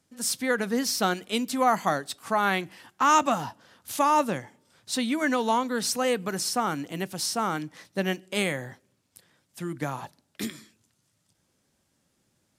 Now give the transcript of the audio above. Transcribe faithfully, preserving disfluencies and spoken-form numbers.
the Spirit of his Son into our hearts, crying, Abba, Father. So you are no longer a slave, but a son, and if a son, then an heir through God.